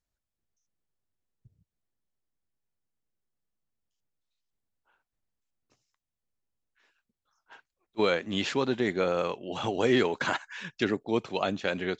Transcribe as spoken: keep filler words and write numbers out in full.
对你说的这个，我我也有看，就是国土安全这个